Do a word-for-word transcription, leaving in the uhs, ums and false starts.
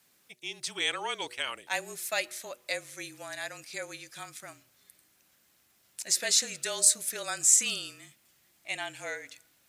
into Anne Arundel County. I will fight for everyone. I don't care where you come from, especially those who feel unseen and unheard.